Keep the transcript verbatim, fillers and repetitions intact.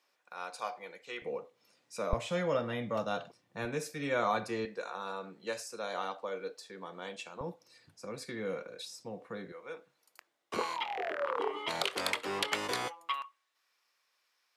uh, typing in a keyboard. So I'll show you what I mean by that. And this video I did um, yesterday, I uploaded it to my main channel. So I'll just give you a, a small preview of it.